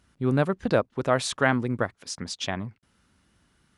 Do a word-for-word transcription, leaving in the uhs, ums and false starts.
You will never put up with our scrambling breakfast, Miss Channing.